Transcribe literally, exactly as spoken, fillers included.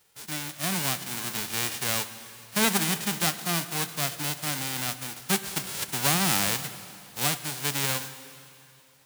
and watching the Ruben J Show. Head over to youtube.com forward slash multimillion outcomes. Click subscribe, like this video,